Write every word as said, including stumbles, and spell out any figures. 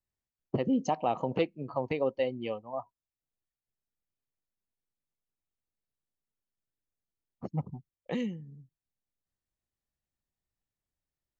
Thế thì chắc là không thích không thích ô tê nhiều đúng không?